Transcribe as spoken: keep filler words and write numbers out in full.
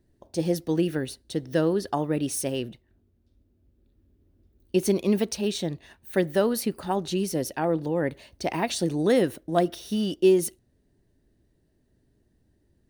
to his believers, to those already saved. It's an invitation for those who call Jesus our Lord to actually live like he is